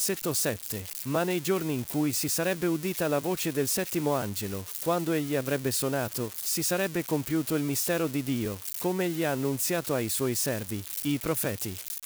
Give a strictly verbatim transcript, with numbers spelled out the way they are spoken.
Versetto sette. Ma nei giorni in cui si sarebbe udita la voce del settimo angelo, quando egli avrebbe suonato, si sarebbe compiuto il mistero di Dio, come egli ha annunziato ai suoi servi, i profeti.